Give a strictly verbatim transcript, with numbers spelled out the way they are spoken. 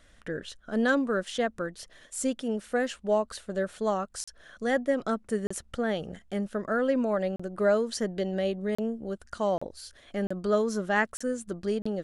A number of shepherds, seeking fresh walks for their flocks, led them up to this plain, and from early morning the groves had been made ring with calls, and the blows of axes, the bleating of